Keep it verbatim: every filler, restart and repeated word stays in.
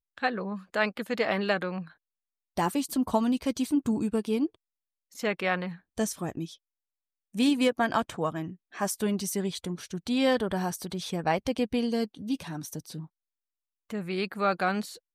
Hallo, danke für die Einladung. Darf ich zum kommunikativen Du übergehen? Sehr gerne. Das freut mich. Wie wird man Autorin? Hast du in diese Richtung studiert oder hast du dich hier weitergebildet? Wie kam es dazu? Der Weg war ganz